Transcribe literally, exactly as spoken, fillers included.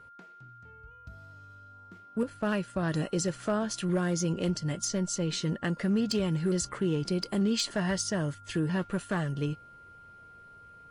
WFIFADA is a fast-rising internet sensation and comedian who has created a niche for herself through her profoundly